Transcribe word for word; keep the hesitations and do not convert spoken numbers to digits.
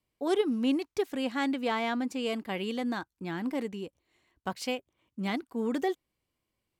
ഒരു minute free hand വ്യായാമം ചെയ്യാൻ കഴിയില്ലെന്നാ ഞാൻ കരുതിയെ , പക്ഷേ ഞാൻ കൂടുതൽ